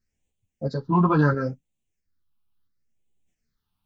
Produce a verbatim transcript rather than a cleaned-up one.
अच्छा, फ्लूट बजाना है।